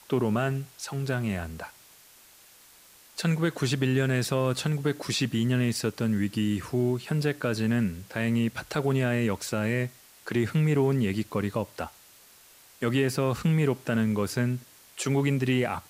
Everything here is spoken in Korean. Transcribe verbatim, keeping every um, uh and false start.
속도로만 성장해야 한다. 천구백구십일 년에서 천구백구십이 년에 있었던 위기 이후 현재까지는 다행히 파타고니아의 역사에 그리 흥미로운 얘기거리가 없다. 여기에서 흥미롭다는 것은 중국인들이